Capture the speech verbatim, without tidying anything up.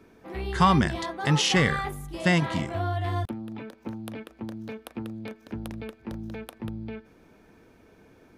comment, and share. Thank you.